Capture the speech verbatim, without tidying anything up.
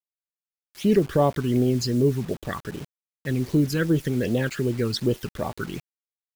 Feudal property means immovable property, and includes everything that naturally goes with the property.